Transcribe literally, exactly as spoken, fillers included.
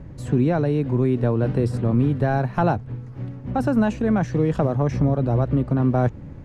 سوریه علیه گروه دولت اسلامی در حلب. پس از نشر مشروع خبرها شما را دعوت میکنم به